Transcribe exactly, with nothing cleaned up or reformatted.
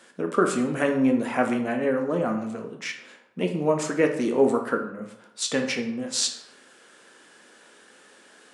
their perfume hanging in the heavy night air lay on the village, making one forget the overcurtain of stenching mist.